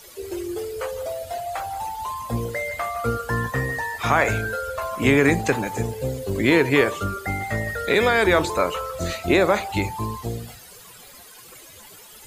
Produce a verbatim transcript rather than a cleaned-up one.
Hæ, ég er internetið og ég er hér. Eiginlega er ég alls staðar. Ef ekki